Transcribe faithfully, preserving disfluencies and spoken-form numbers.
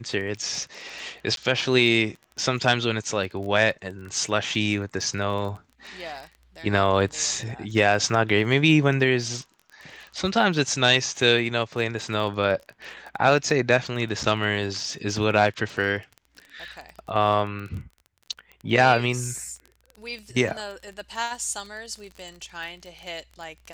It's especially sometimes when it's like wet and slushy with the snow. Yeah, they're You not know, that great it's for that. yeah, it's not great. Maybe when there's sometimes it's nice to, you know, play in the snow, but I would say definitely the summer is is what I prefer. Okay. Um, yeah, I We've mean, s- we've in yeah. the in the past summers we've been trying to hit like